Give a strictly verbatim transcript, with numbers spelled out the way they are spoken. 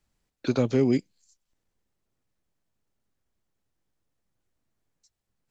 Tout à fait, oui.